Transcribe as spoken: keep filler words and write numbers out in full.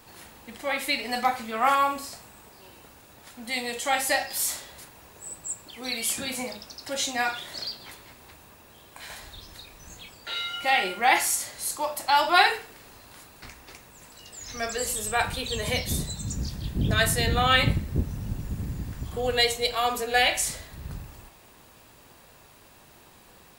You probably feel it in the back of your arms. I'm doing your triceps, really squeezing and pushing up. Okay, rest, squat to elbow. Remember, this is about keeping the hips nicely in line, coordinating the arms and legs.